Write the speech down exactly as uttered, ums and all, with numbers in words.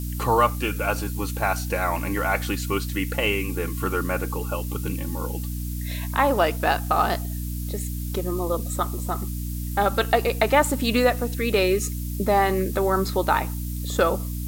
corrupted as it was passed down, and you're actually supposed to be paying them for their medical help with an emerald. I like that thought. Just give them a little something, something. Uh, but I, I guess if you do that for three days, then the worms will die. So